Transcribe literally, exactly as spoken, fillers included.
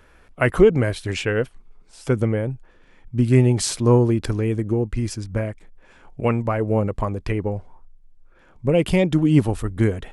"I could, Master Sheriff," said the man, beginning slowly to lay the gold pieces back, one by one, upon the table. "But I can't do evil for good.